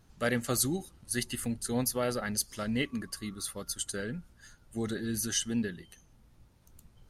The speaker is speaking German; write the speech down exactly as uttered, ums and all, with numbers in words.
Bei dem Versuch, sich die Funktionsweise eines Planetengetriebes vorzustellen, wurde Ilse schwindelig.